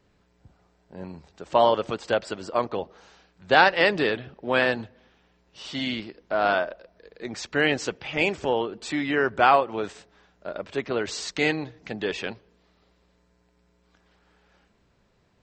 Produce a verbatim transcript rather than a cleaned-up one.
and to follow the footsteps of his uncle. That ended when he uh, experienced a painful two-year bout with a particular skin condition.